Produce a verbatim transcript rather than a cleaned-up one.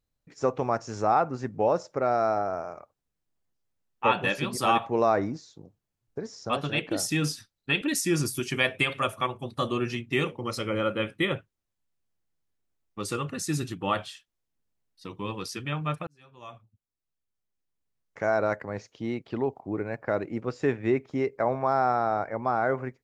automatizados e bots pra, pra ah, deve usar. manipular isso. Interessante, Mas tu nem né, precisa. Nem precisa. Se tu tiver tempo pra ficar no computador o dia inteiro, como essa galera deve ter, você não precisa de bot. Socorro, você mesmo vai fazendo lá. Caraca, mas que, que loucura, né, cara? E você vê que é uma, é uma árvore